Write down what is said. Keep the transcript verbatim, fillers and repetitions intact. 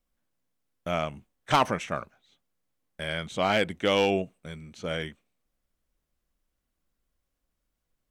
um, conference tournaments. And so I had to go and say,